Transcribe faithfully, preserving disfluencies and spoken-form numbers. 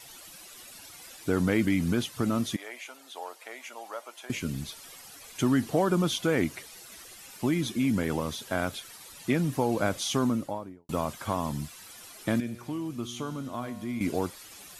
There may be mispronunciations or occasional repetitions. To report a mistake, please email us at info at sermon audio dot com and include the sermon I D or